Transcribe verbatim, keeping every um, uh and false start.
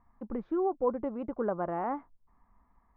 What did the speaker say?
இப்படி ஷூவை போட்டுட்டு வீட்டுக்குள்ள வர?